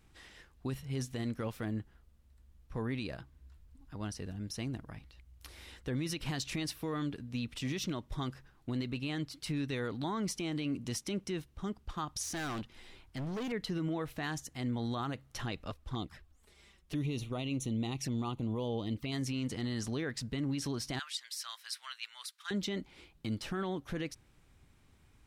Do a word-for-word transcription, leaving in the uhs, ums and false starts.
with his then-girlfriend Poridia. I want to say that I'm saying that right. Their music has transformed the traditional punk when they began to their long-standing, distinctive punk pop sound, and later to the more fast and melodic type of punk. Through his writings in Maxim Rock and Roll and fanzines and in his lyrics, Ben Weasel established himself as one of the most pungent internal critics